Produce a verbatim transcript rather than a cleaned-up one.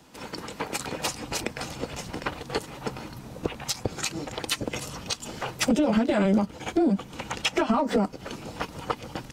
我记得我还点了一个，嗯，这好好吃。